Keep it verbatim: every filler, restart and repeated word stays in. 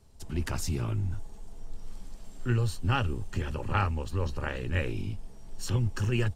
Explicación. Los Naru que adoramos los Draenei son criaturas